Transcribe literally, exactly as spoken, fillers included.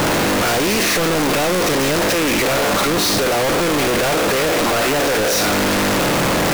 Ahí fue nombrado teniente y gran cruz de la Orden Militar de María Teresa.